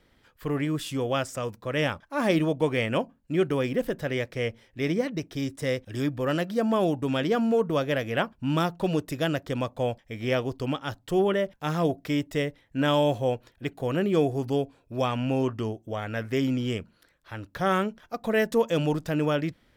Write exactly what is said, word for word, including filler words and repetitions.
Bũrũri ũcio wa South Korea aheirwo ngoga ĩno nĩ ũndũ wa irebeta rĩake rĩrĩa andĩkĩte rĩoimbũranagia maũndũ marĩa mũndũ ageragĩra ma kũmũtiga na kĩmako gĩa gũtũma atũre ahaũkĩte, na oho rĩkonania ũhũthũ wa mũndũ wa na thĩiniĩ. Han Kang akoretwo e mũrutani wa